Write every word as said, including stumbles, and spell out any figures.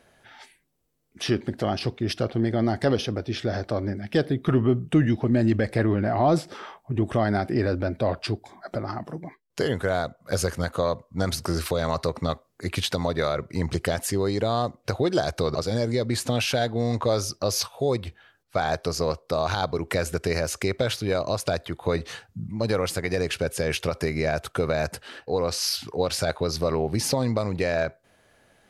Sőt, még talán sok is, tehát hogy még annál kevesebbet is lehet adni neki. Hát körülbelül tudjuk, hogy mennyibe kerülne az, hogy Ukrajnát életben tartsuk ebben a háborúban. Térjünk rá ezeknek a nemzetközi folyamatoknak egy kicsit a magyar implikációira. Te hogy látod, az energiabiztonságunk az, az hogy változott a háború kezdetéhez képest? Ugye azt látjuk, hogy Magyarország egy elég speciális stratégiát követ Oroszországhoz való viszonyban, ugye